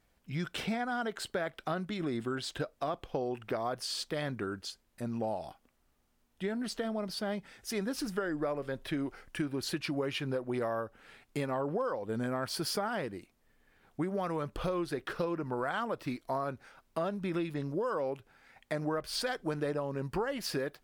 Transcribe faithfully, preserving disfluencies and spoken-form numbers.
You cannot expect unbelievers to uphold God's standards and law. Do you understand what I'm saying? See, and this is very relevant to, to the situation that we are in our world and in our society. We want to impose a code of morality on unbelieving world, and we're upset when they don't embrace it,